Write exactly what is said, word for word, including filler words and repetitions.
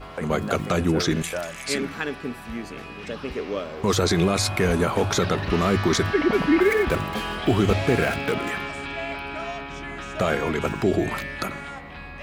vaikka tajusin. Osasin laskea ja hoksata, kun aikuiset puhuivat perättömiä. Tai olivat puhumatta.